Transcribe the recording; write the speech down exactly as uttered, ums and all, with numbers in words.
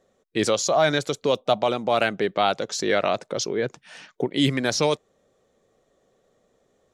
isossa aineistossa tuottaa paljon parempia päätöksiä ja ratkaisuja, että kun ihminen sot